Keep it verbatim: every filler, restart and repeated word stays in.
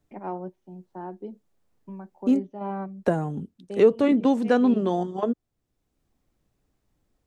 legal, assim, sabe? Uma coisa Então, eu estou em bem dúvida no diferente. nome.